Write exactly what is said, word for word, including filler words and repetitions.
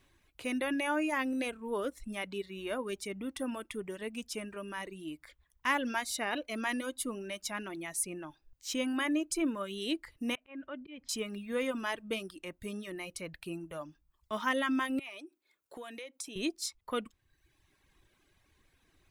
kendo ne oyang' ne ruoth nyadiriyo weche duto motudore gi chenro mar yik. Earl Marshal ema ne ochung' ne chano nyasino. Chieng' ma nitimo yik ne en odiechieng' yueyo mar bengi e piny United Kingdom. Ohala mang'eny, kuonde tich kod